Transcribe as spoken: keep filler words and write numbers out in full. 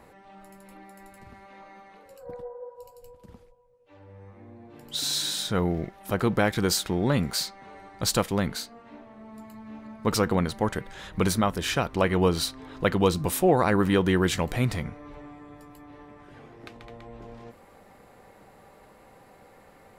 So, if I go back to this lynx, a stuffed lynx, looks like one in his portrait, but his mouth is shut, like it was, like it was before I revealed the original painting.